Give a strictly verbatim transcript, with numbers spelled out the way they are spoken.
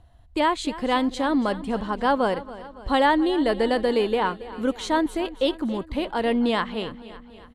त्या शिखरांच्या मध्यभागावर फळांनी लदलदलेल्या वृक्षांचे एक मोठे अरण्य आहे.